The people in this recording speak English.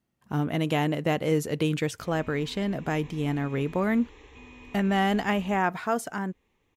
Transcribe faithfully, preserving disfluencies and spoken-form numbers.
Um, and again, that is A Dangerous Collaboration by Deanna Raybourn. And then I have House on